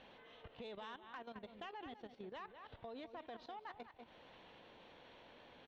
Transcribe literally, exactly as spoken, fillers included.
que van a donde está la necesidad. Hoy esa persona es